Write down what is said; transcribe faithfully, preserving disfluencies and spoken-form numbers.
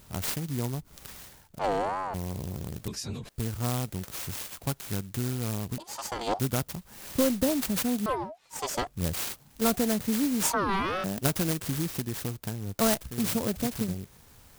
à Saint-Guillaume. Euh, donc c'est un opéra, donc je crois qu'il y a deux, euh, oui, deux dates. Paul Bench à Saint-Guillaume. C'est ça. Yes. L'antenne inclusive ici. Euh... L'antenne inclusive, c'est des choses quand même. Ouais, ils sont au tac.